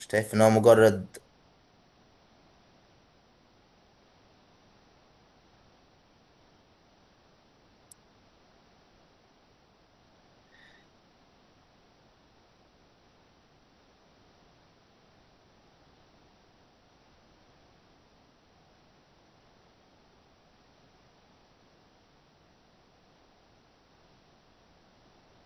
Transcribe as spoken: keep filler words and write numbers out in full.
شايف ان هو مجرد